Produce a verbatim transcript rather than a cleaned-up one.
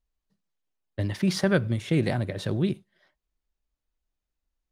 لأن في سبب من الشيء اللي أنا قاعد أسويه.